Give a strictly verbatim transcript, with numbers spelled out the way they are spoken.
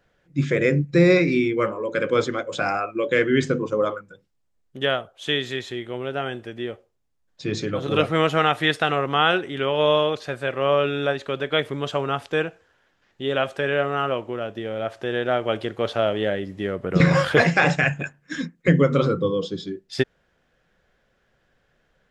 diferente y bueno, lo que te puedes imaginar, o sea, lo que viviste tú seguramente. Ya, sí, sí, sí, completamente, tío. Sí, sí, Nosotros locura. fuimos a una fiesta normal y luego se cerró la discoteca y fuimos a un after. Y el after era una locura, tío. El after era cualquier cosa había ahí, tío, pero... Encuentras de todo, sí, sí. Sí,